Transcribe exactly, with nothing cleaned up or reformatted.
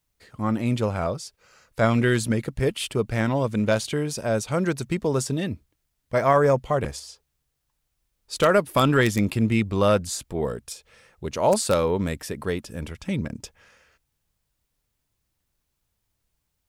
On Angel House, founders make a pitch to a panel of investors as hundreds of people listen in, by Ariel Pardis. Startup fundraising can be blood sport, which also makes it great entertainment.